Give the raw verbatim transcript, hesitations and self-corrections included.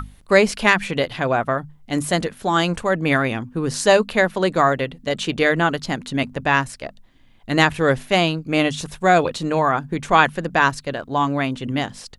Grace captured it, however, and sent it flying toward Miriam, who was so carefully guarded that she dared not attempt to make the basket, and after a feint managed to throw it to Nora, who tried for the basket at long range and missed.